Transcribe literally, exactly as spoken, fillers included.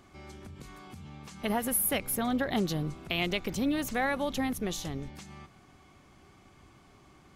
It has a six-cylinder engine and a continuous variable transmission.